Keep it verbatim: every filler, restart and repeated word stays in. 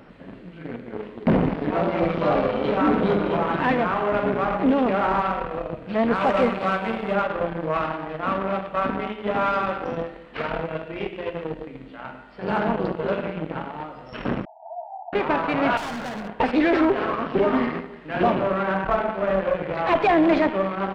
Allora, no, meno spacchetti. Famiglia con guanti, una famiglia con la vita e l'ufficio, se la tutta la vita. Che partire a chi lo giù? A te hanno già